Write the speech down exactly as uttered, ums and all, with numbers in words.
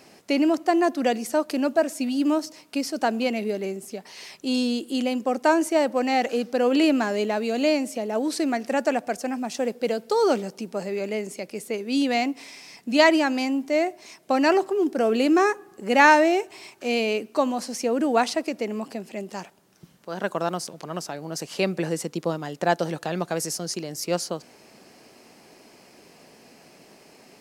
tenemos tan naturalizados que no percibimos que eso también es violencia. Y, y la importancia de poner el problema de la violencia, el abuso y maltrato a las personas mayores, pero todos los tipos de violencia que se viven diariamente, ponerlos como un problema grave eh, como sociedad uruguaya que tenemos que enfrentar. ¿Podés recordarnos o ponernos algunos ejemplos de ese tipo de maltratos de los que hablamos que a veces son silenciosos?